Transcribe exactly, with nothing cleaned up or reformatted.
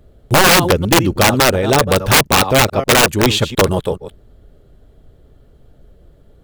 હું આ ગંદી દુકાનમાં રહેલા બધા પાતળા કપડાં જોઈ શકતો નહોતો.